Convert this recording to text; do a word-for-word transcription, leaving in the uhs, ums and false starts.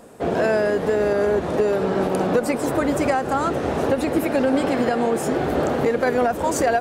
euh, d'objectifs politiques à atteindre, d'objectifs économiques évidemment aussi. Et le pavillon de la France est à la